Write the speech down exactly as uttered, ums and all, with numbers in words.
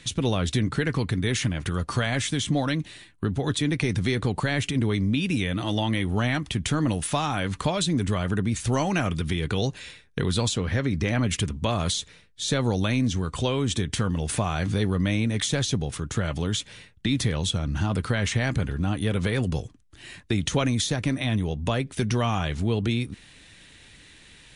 Hospitalized in critical condition after a crash this morning. Reports indicate the vehicle crashed into a median along a ramp to Terminal five, causing the driver to be thrown out of the vehicle. There was also heavy damage to the bus. Several lanes were closed at Terminal five. They remain accessible for travelers. Details on how the crash happened are not yet available. The twenty-second annual Bike the Drive will be